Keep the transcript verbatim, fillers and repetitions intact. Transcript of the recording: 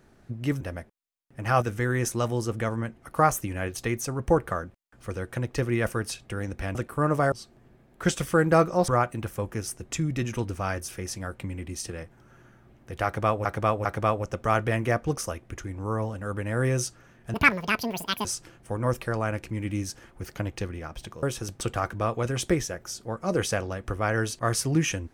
give them, and how the various levels of government across the United States a report card for their connectivity efforts during the pandemic coronavirus. Christopher and Doug also brought into focus the two digital divides facing our communities today. They talk about talk about talk about what the broadband gap looks like between rural and urban areas, and the problem of adoption versus access for North Carolina communities with connectivity obstacles. Has also talked about whether SpaceX or other satellite providers are a solution